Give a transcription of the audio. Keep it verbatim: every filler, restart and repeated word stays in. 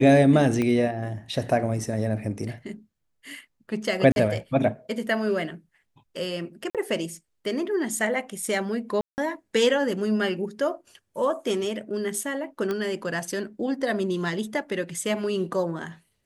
Ciudad de más, así que ya, ya está, como dicen allá en Argentina. Escucha, escucha Cuéntame, este. otra. Este está muy bueno. Eh, ¿qué preferís? ¿Tener una sala que sea muy cómoda, pero de muy mal gusto? ¿O tener una sala con una decoración ultra minimalista, pero que sea muy incómoda?